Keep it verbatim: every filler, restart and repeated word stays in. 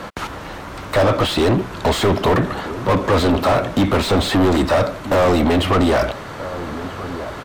Cada pacient, al seu torn, pot presentar hipersensibilitat a aliments variats.